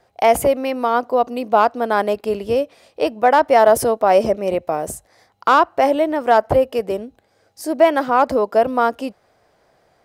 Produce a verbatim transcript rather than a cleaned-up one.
ऐसे में माँ को अपनी बात मनाने के लिए एक बड़ा प्यारा सा उपाय है मेरे पास। आप पहले नवरात्रे के दिन सुबह नहा धोकर माँ की